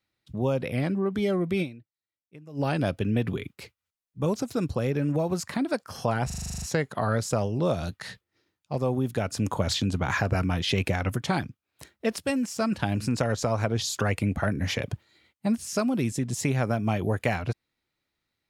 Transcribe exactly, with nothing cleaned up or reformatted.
Wood and Rubio Rubin in the lineup in midweek. Both of them played in what was kind of a classic R S L look, although we've got some questions about how that might shake out over time. It's been some time since R S L had a striking partnership, and it's somewhat easy to see how that might work out,